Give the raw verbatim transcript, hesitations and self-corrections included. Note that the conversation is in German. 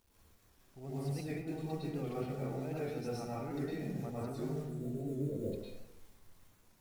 Worin Zweck bedeutet die deutsche Verurteilung für das nachgültige Informationen